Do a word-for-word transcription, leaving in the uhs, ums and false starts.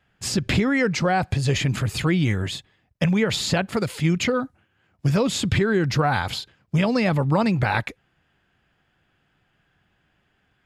superior draft position for three years, and we are set for the future. With those superior drafts, we only have a running back